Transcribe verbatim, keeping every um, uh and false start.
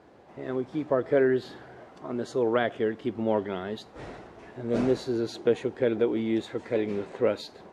And we keep our cutters on this little rack here to keep them organized. And then this is a special cutter that we use for cutting the thrust